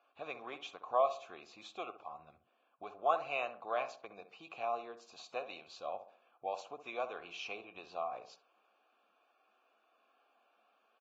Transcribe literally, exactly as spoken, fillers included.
Having reached the cross trees, he stood upon them, with one hand grasping the peak halyards to steady himself, whilst with the other he shaded his eyes.